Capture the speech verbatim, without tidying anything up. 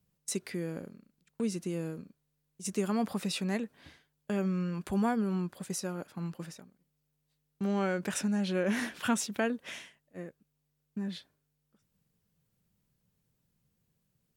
c'est que euh, du coup, ils étaient, euh, ils étaient vraiment professionnels. Euh, pour moi, mon professeur, enfin mon professeur, mon euh, personnage euh, principal, euh, personnage,